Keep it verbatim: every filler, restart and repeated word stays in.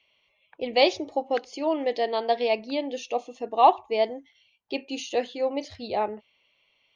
In welchen Proportionen miteinander reagierende Stoffe verbraucht werden, gibt die Stöchiometrie an.